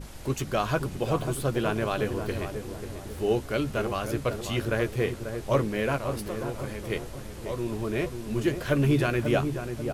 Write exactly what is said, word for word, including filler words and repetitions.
کچھ گاہک بہت غصہ دلانے والے ہوتے ہیں۔ وہ کل دروازے پر چیخ رہے تھے اور میرا راستہ روک رہے تھے اور انہوں نے مجھے گھر نہیں جانے دیا۔